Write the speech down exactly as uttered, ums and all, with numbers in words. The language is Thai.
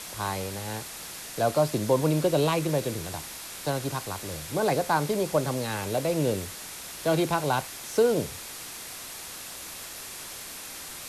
ไทยนะฮะแล้วก็สินบนพวกนี้ก็จะไล่ขึ้นไปจนถึงระดับเจ้าหน้าที่ภาครัฐเลยเมื่อไหร่ก็ตามที่มีคนทำงานและได้เงินเจ้าหน้าที่ภาครัฐซึ่ง